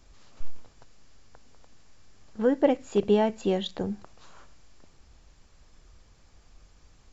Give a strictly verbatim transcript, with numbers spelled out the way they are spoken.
выбрать себе одежду